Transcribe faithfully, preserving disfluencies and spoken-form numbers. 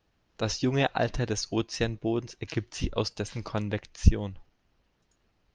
Das junge Alter des Ozeanbodens ergibt sich aus dessen Konvektion.